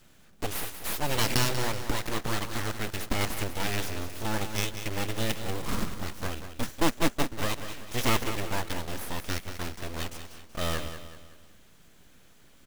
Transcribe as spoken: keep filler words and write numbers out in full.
Some of the animal and breaking up around the character these past two days in Florida Beach community. Oh, my friend. But she's also been working on this, so I can't complain too much. Um,